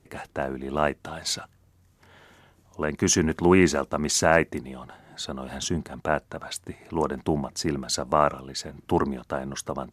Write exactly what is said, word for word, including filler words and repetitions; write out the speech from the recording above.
kähtää yli laittaensa. Olen kysynyt Luiselta, missä äitini on, sanoi hän synkän päättävästi, luoden tummat silmänsä vaarallisen, turmiota ennustavan